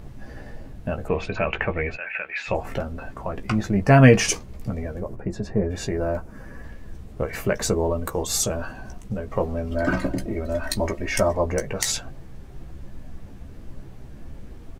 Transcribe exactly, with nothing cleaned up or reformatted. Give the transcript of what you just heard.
And of course this outer covering is fairly soft and quite easily damaged. And again, they've got the pieces here, you see they're very flexible, and of course uh, no problem in there, even a moderately sharp object just